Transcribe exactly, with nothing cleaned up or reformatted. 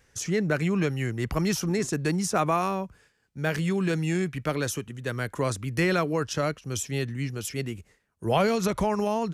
me souviens de Mario Lemieux. Mes premiers souvenirs, c'est Denis Savard, Mario Lemieux, puis par la suite, évidemment, Crosby. Dale Haworchuk, je me souviens de lui, je me souviens des Royals de Cornwall,